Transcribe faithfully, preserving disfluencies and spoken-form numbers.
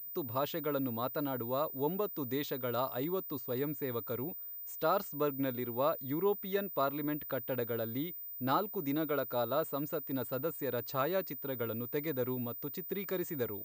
ಹತ್ತು ಭಾಷೆಗಳನ್ನು ಮಾತನಾಡುವ ಒಂಬತ್ತು ದೇಶಗಳ ಐವತ್ತು ಸ್ವಯಂಸೇವಕರು ಸ್ಟ್ರಾಸ್ಬರ್ಗ್ನಲ್ಲಿರುವ ಯುರೋಪಿಯನ್ ಪಾರ್ಲಿಮೆಂಟ್ ಕಟ್ಟಡಗಳಲ್ಲಿ ನಾಲ್ಕು ದಿನಗಳ ಕಾಲ ಸಂಸತ್ತಿನ ಸದಸ್ಯರ ಛಾಯಾಚಿತ್ರಗಳನ್ನು ತೆಗೆದರು ಮತ್ತು ಚಿತ್ರೀಕರಿಸಿದರು.